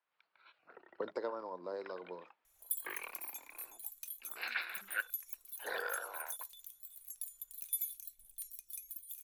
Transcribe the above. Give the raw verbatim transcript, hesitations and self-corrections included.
وانت كمان والله. ايه الاخبار؟